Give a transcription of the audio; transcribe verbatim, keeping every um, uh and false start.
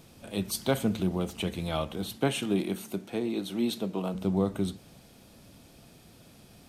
It's definitely worth checking out, especially if the pay is reasonable and the work is